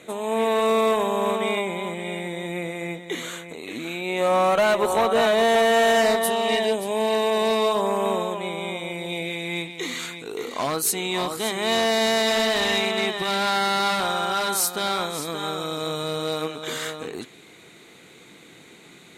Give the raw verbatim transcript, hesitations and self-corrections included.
یا رب خودت میدونی آسی و خیلی پستم